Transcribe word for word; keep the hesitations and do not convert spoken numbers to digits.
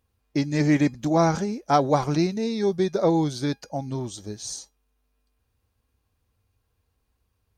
E nevelebdoare ha warlene eo bet aozet an nozvezh.